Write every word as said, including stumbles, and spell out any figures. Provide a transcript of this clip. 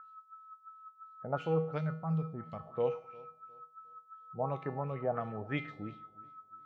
Ένας όρος που θα είναι πάντοτε υπαρκτός, μόνο και μόνο για να μου δείξει